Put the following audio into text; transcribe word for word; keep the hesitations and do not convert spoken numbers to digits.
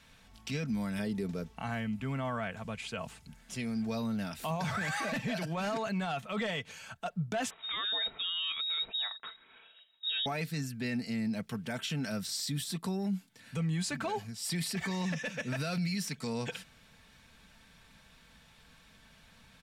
Good morning. How you doing, bud? I'm doing all right. How about yourself? Doing well enough. All right. Well enough. Okay. Uh, best... Wife has been in a production of Seussical. The musical? Seussical, the musical.